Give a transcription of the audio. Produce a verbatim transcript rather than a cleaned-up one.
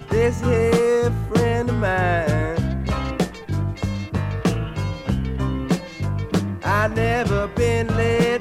This here friend of mine, I never been led